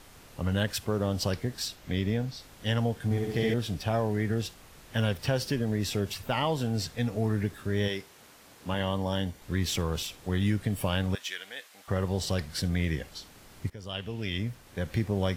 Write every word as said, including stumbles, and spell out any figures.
I'm an expert on psychics, mediums, animal communicators, and tarot readers, and I've tested and researched thousands in order to create my online resource where you can find legitimate, incredible psychics and mediums. Because I believe that people like